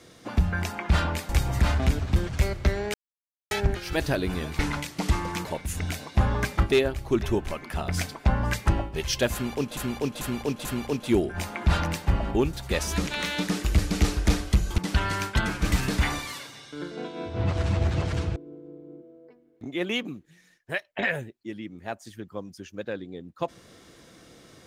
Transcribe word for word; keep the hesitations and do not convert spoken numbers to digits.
Schmetterlinge im Kopf. Der Kulturpodcast. Mit Steffen und Tiefen und Tiefen und Tiefen und Jo. Und Gästen. Ihr Lieben, ihr Lieben, herzlich willkommen zu Schmetterlinge im Kopf.